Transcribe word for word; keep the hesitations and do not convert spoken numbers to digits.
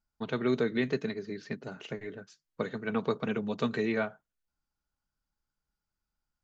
Mostrar producto al cliente tenés que seguir ciertas reglas. Por ejemplo, no puedes poner un botón que diga